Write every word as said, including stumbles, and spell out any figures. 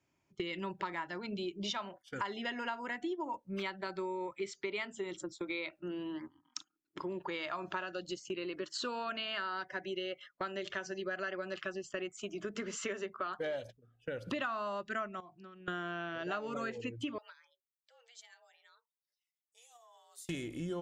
non pagata, quindi diciamo certo. A livello lavorativo mi ha dato esperienze, nel senso che mh, comunque ho imparato a gestire le persone, a capire quando è il caso di parlare, quando è il caso di stare zitti, tutte queste cose qua. Certo, certo. Però, però no, non eh, lavoro effettivo mai. Tu invece lavori, no? Io sì, io